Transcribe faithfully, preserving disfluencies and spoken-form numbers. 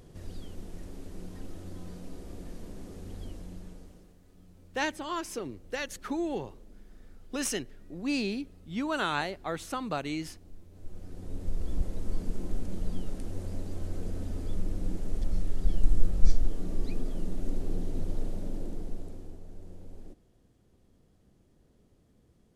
That's awesome. That's cool. Listen, we, you and I, are somebody's